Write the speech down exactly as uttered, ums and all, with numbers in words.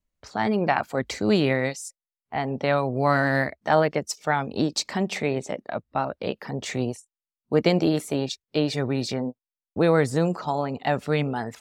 planning that for two years. And there were delegates from each country, about eight countries within the East Asia region. We were Zoom calling every month